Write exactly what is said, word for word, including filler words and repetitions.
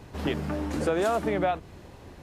kit. So the other thing about